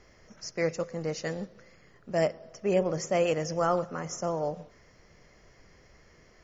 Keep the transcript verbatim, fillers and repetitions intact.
spiritual condition, but to be able to say it as well with my soul.